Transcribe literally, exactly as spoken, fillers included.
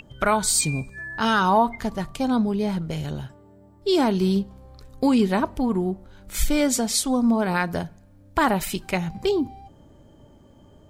próximo à oca daquela mulher bela. E ali o Irapuru fez a sua morada para ficar bem